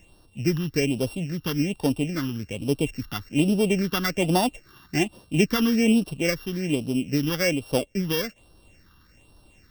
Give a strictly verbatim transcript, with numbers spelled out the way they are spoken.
de gluten, d'acide glutamique contenu dans le gluten. Donc qu'est-ce qui se passe? Les niveaux de glutamate augmentent, hein, les canaux ioniques de la cellule des neurones sont ouverts,